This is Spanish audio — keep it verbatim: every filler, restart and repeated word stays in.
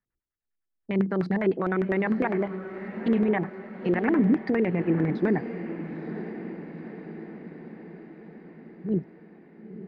Entonces ahí uno no puede ampliarla. Y mira, era la misma historia que aquí en Venezuela.